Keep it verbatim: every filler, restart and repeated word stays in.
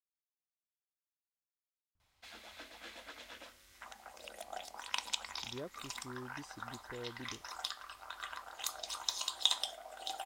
Dua kusuu bi si bepɔw bi do.